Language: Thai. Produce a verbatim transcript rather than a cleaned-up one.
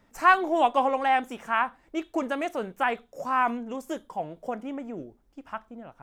ช่างหัวกับโรงแรมสิคะนี่คุณจะไม่สนใจความรู้สึกของคนที่มาอยู่ที่พักที่นี่หรอคะ